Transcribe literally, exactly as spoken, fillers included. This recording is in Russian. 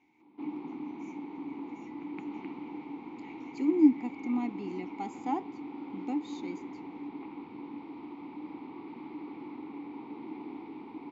Тюнинг автомобиля Passat бэ шесть.